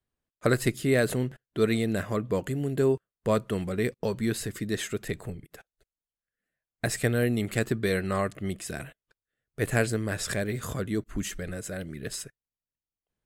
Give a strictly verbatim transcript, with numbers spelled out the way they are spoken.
حالا تکیه از اون دوره نهال باقی مونده و باد دنباله آبی و سفیدش رو تکون میداد. از کنار نیمکت برنارد میگذرند. به طرز مسخره خالی و پوچ به نظر میرسه.